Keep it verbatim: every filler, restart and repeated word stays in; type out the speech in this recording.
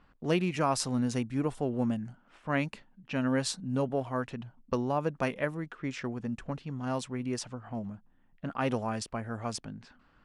Lady Jocelyn is a beautiful woman, frank, generous, noble-hearted, beloved by every creature within twenty miles radius of her home, and idolized by her husband.